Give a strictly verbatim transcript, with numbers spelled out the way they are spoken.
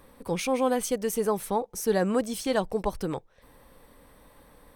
qu'en changeant l'assiette de ses enfants, cela modifiait leur comportement.